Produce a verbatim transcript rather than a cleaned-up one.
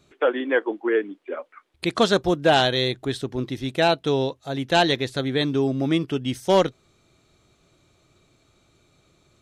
questa linea con cui è iniziato. Che cosa può dare questo pontificato all'Italia che sta vivendo un momento di forte